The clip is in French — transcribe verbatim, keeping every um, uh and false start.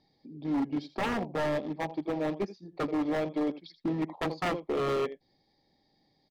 du, du store, ben, ils vont te demander si tu as besoin de tout ce qui est Microsoft et